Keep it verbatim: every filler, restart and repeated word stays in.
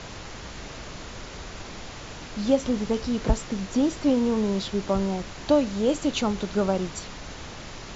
Если ты такие простых действия не умеешь выполнять, то есть о чем тут говорить.